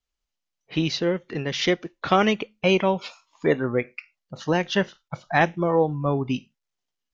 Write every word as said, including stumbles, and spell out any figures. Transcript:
He served in the ship König Adolf Friedrich, the flagship of Admiral Modee.